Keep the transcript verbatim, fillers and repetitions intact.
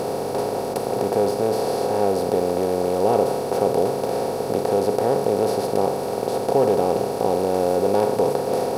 because this has been giving me a lot of trouble, because apparently this is not supported on, on the, the MacBook.